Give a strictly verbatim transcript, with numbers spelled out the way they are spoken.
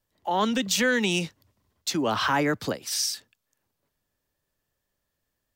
on the journey to a higher place.